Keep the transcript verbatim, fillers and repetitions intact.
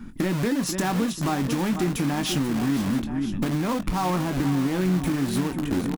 It had been established by joint international agreement, but no power had been willing to resort to it.